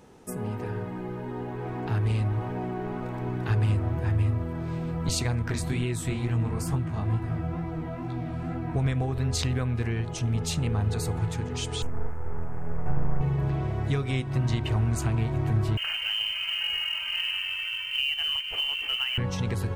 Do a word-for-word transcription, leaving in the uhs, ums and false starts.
아멘, 아멘, 아멘. 이 시간 그리스도 예수의 이름으로 선포합니다. 몸의 모든 질병들을 주님이 친히 만져서 고쳐주십시오. 여기에 있든지 병상에 있든지 주님께서